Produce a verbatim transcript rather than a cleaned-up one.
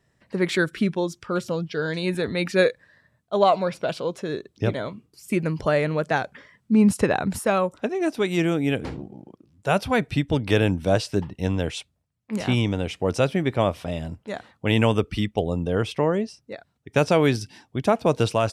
the picture of people's personal journeys. It makes it a lot more special to, yep. you know, see them play and what that means to them. So I think that's what you do. You know, that's why people get invested in their yeah. team and their sports. That's when you become a fan. Yeah. When you know the people and their stories. Yeah. Like that's always, we talked about this last